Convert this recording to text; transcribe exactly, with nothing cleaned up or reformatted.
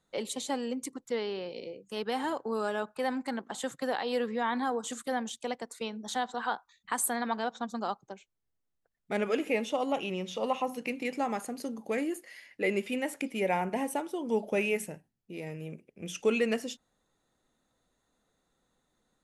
الشاشة اللي انت كنت جايباها، ولو كده ممكن ابقى اشوف كده اي ريفيو عنها واشوف كده المشكلة كانت فين، عشان انا بصراحة حاسة ان انا معجبة بسامسونج اكتر. ما انا بقولك هي ان شاء الله، يعني ان شاء الله حظك انت يطلع مع سامسونج كويس، لان في ناس كتير عندها سامسونج وكويسة، يعني مش كل الناس